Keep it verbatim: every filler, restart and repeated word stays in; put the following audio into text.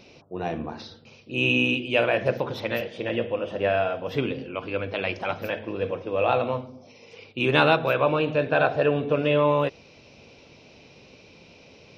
una vez más. Y, y agradecer porque sin, sin ellos pues no sería posible. Lógicamente en las instalaciones del Club Deportivo de los Álamos. Y nada, pues vamos a intentar hacer un torneo